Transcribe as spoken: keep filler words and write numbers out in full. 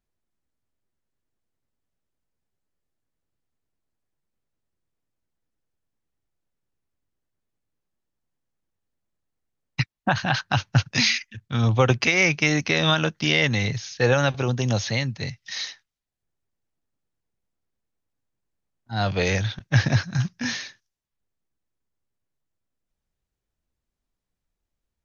¿Por qué? ¿Qué, qué de malo tienes? Será una pregunta inocente. A ver.